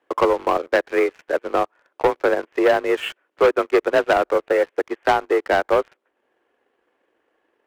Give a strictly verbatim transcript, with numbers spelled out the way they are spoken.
alkalommal vett részt ezen a konferencián, és tulajdonképpen ezáltal fejezte ki szándékát az,